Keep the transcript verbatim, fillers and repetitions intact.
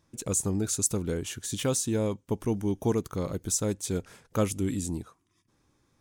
основных составляющих. Сейчас я попробую коротко описать каждую из них.